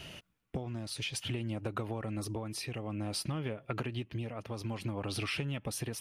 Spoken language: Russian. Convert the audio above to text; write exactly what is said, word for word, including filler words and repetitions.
Полное осуществление договора на сбалансированной основе оградит мир от возможного разрушения посредством